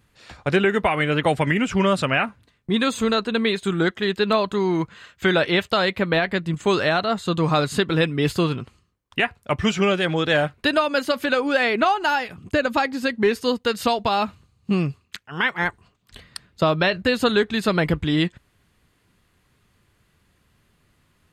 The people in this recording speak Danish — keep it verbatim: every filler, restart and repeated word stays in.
Og det lykkebarometer, det går fra minus hundrede, som er? Minus hundrede, det er det mest ulykkelige. Det er når du følger efter og ikke kan mærke, at din fod er der, så du har simpelthen mistet den. Ja, og plus hundrede derimod, det er? Det er når man så finder ud af, nå nej, den er faktisk ikke mistet, den sov bare. Hmm. Så man, det er så lykkeligt, som man kan blive.